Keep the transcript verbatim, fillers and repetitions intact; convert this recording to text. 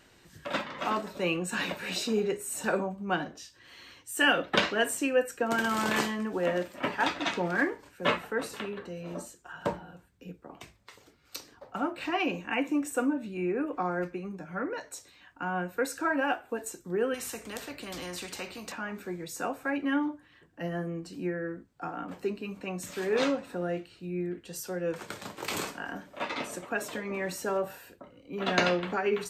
all the things. I appreciate it so much. So let's see what's going on with Capricorn for the first few days of April. Okay, I think some of you are being the hermit. Uh, first card up, what's really significant is you're taking time for yourself right now, and you're um, thinking things through. I feel like you just sort of uh, sequestering yourself, you know, by your,